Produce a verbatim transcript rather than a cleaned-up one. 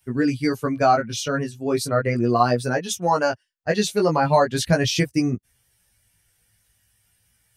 to really hear from God or discern his voice in our daily lives. And I just want to, I just feel in my heart just kind of shifting